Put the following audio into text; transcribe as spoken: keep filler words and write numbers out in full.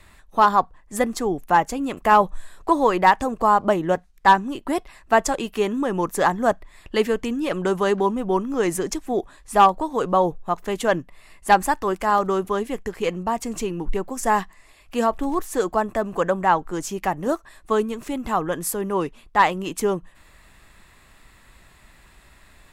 khoa học, dân chủ và trách nhiệm cao. Quốc hội đã thông qua bảy luật, tám nghị quyết và cho ý kiến mười một dự án luật, lấy phiếu tín nhiệm đối với bốn mươi bốn người giữ chức vụ do Quốc hội bầu hoặc phê chuẩn, giám sát tối cao đối với việc thực hiện ba chương trình mục tiêu quốc gia. Kỳ họp thu hút sự quan tâm của đông đảo cử tri cả nước với những phiên thảo luận sôi nổi tại nghị trường